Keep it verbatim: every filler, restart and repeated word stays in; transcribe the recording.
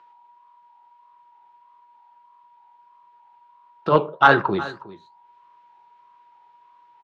Todd Alquist.